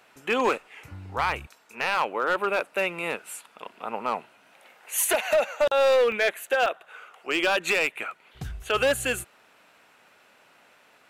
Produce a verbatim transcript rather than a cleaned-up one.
Do it right now, wherever that thing is. I don't, I don't know. So, next up, we got Jacob. So this is